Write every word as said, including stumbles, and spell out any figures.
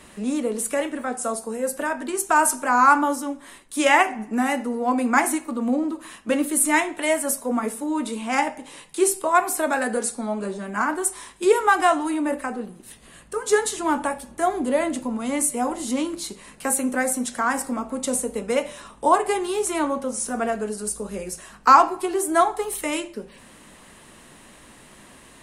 Lira, eles querem privatizar os Correios para abrir espaço para a Amazon, que é, né, do homem mais rico do mundo, beneficiar empresas como iFood, Rappi, que exploram os trabalhadores com longas jornadas, e a Magalu e o Mercado Livre. Então, diante de um ataque tão grande como esse, é urgente que as centrais sindicais, como a C U T e a C T B, organizem a luta dos trabalhadores dos Correios, algo que eles não têm feito.